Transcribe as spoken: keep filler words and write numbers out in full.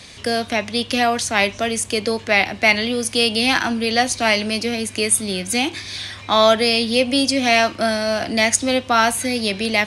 Fabric है और side पर इसके दो पैनल यूज़ किए गए हैं। अम्ब्रेला स्टाइल में जो है इसके स्लीव्स हैं। और ये भी जो है नेक्स्ट मेरे पास है, ये भी लेफ्ट